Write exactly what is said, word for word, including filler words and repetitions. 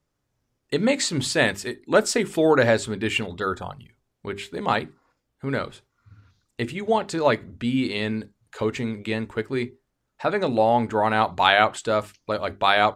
it makes some sense. It, let's say Florida has some additional dirt on you, which they might. Who knows? If you want to like be in coaching again quickly, having a long, drawn-out buyout stuff, like like buyout